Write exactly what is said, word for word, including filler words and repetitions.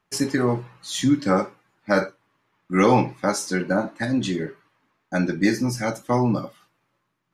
The city of Ceuta had grown faster than Tangier, and the business had fallen off.